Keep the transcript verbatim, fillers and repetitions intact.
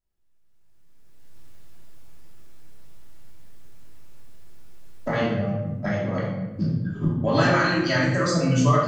ايوه ايوه ايوه. والله يا معلم، يعني انت مثلا مشوارك